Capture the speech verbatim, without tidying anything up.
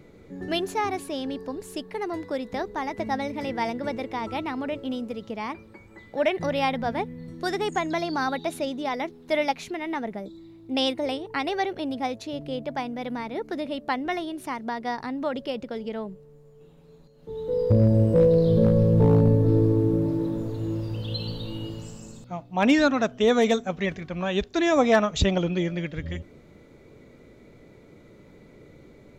மின்சார சேமிப்பும் சிக்கனமும் குறித்த பல தகவல்களை வழங்குவதற்காக நம்முடன் இணைந்திருக்கிறார் உடன் உரையாடுபவர் புதுகை பண்பலை மாவட்ட செய்தியாளர் திரு லக்ஷ்மணன் அவர்கள். நேயர்களே, அனைவரும் இந்நிகழ்ச்சியை கேட்டு பயன்பெறுமாறு புதுகை பண்பலையின் சார்பாக அன்போடு கேட்டுக்கொள்கிறோம். மனிதனோட தேவைகள் அப்படி எடுத்துக்கிட்டோம்னா எத்தனையோ வகையான விஷயங்கள் வந்து இருந்துகிட்டு இருக்கு.